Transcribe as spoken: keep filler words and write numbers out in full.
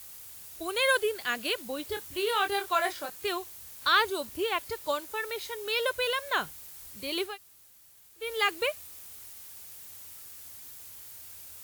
পনেরো দিন আগে বইটা প্রি অর্ডার করা সত্ত্বেও আজ অবধি একটা কনফার্মেশন মেলও পেলাম না। ডেলিভারি দিন লাগবে।